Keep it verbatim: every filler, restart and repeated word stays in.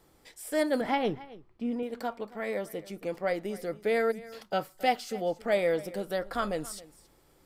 Send them, hey, do you need a couple of prayers that you can pray? These are very effectual prayers because they're coming